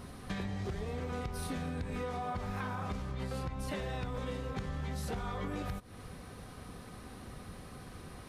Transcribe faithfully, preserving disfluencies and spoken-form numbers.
Bring me to your house, tell me sorry.